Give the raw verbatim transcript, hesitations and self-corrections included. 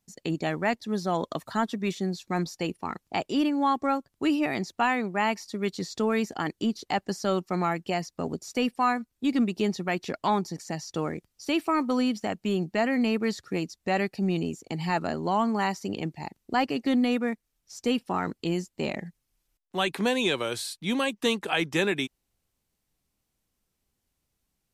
a direct result of contributions from State Farm. At Eating While Broke, we hear inspiring rags to riches stories on each episode from our guests, but with State Farm, you can begin to write your own success story. State Farm believes that being better neighbors creates better communities and have a long-lasting impact. Like a good neighbor, State Farm is there. Like many of us, you might think identity